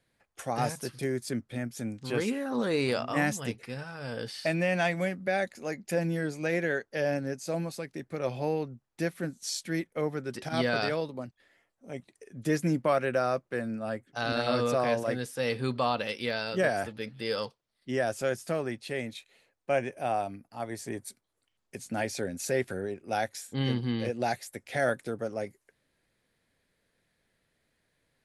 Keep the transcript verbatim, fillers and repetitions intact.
prostitutes That's... and pimps and just really nasty. Oh my gosh. And then I went back like ten years later, and it's almost like they put a whole different street over the top yeah. of the old one. Like Disney bought it up, and like oh, now it's okay. all I was like, gonna say who bought it. Yeah, yeah, that's the big deal. Yeah, so it's totally changed, but um, obviously it's it's nicer and safer. It lacks mm-hmm. it, it lacks the character, but like